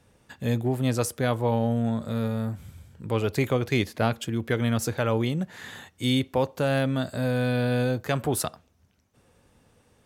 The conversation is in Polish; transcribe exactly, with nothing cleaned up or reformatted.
głównie za sprawą Boże, Trick or Treat, tak? Czyli upiornej nocy Halloween i potem Krampusa.